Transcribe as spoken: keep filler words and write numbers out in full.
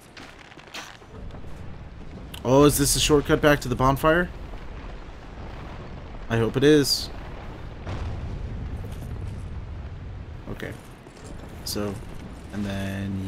Oh, is this a shortcut back to the bonfire? I hope it is. Okay. So, and then